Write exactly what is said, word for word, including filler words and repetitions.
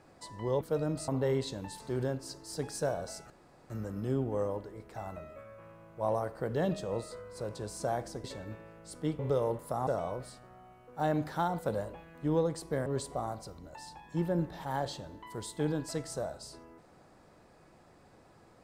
will for them foundation students' success in the new world economy, while our credentials, such as Saxon, Speak, Build, Found Ourselves, I am confident you will experience responsiveness, even passion for student success.